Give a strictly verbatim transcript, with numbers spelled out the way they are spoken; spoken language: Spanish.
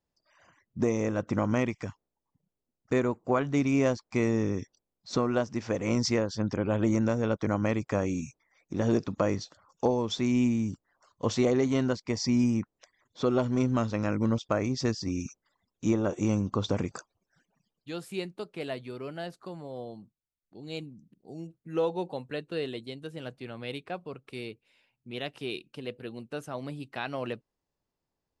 de Latinoamérica. Pero ¿cuál dirías que son las diferencias entre las leyendas de Latinoamérica y, y las de tu país? O si, o si hay leyendas que sí son las mismas en algunos países y, y en, la- y en Costa Rica. Yo siento que La Llorona es como un, en- un logo completo de leyendas en Latinoamérica porque mira que, que le preguntas a un mexicano o le